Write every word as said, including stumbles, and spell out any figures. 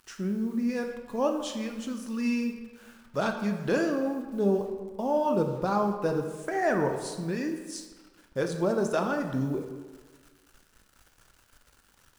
truly and conscientiously, that you don't know all about that affair of Smith's, as well as I do.